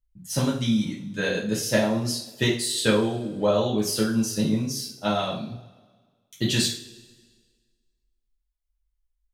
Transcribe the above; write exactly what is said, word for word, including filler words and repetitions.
some of the the the sounds fit so well with certain scenes. Um, it just